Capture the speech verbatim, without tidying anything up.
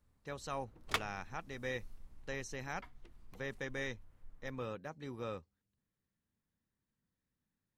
Theo sau là hát đê bê, tê xê hát, vê pê bê, em vê kép giê.